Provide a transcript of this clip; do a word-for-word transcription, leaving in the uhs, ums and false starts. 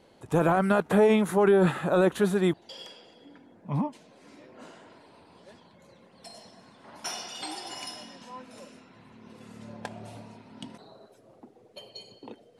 that I'm not paying for the electricity. Uh-huh.